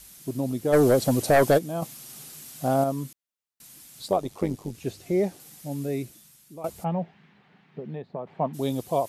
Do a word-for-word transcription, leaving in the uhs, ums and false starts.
would normally go, although it's on the tailgate now. Um, slightly crinkled just here on the light panel, but near side front wing, apart